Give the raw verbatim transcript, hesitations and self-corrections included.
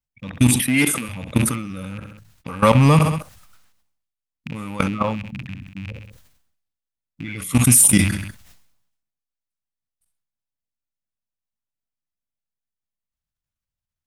يحطوه سيخ ويحطوه في ال- في الرملة ويولعوا، يلفوه في السيخ.